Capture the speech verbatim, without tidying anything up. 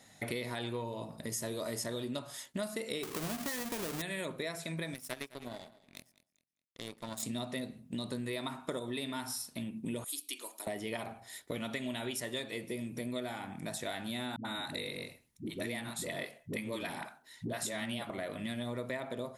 que es algo, es algo, es algo lindo. No sé, eh, como no estoy dentro de la Unión Europea, siempre me sale como, eh, como si no, te- no tendría más problemas en, logísticos para llegar, porque no tengo una visa. Yo eh, ten- tengo la, la ciudadanía eh, italiana, o sea, eh, tengo la, la ciudadanía por la Unión Europea, pero